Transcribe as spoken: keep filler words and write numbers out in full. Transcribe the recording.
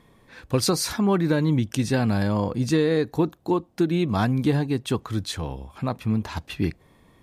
벌써 삼월이라니 믿기지 않아요. 이제 곧 꽃들이 만개하겠죠. 그렇죠. 하나 피면 다 피겠.